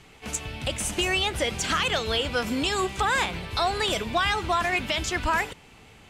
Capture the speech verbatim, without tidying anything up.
Experience a tidal wave of new fun, only at Wildwater Adventure Park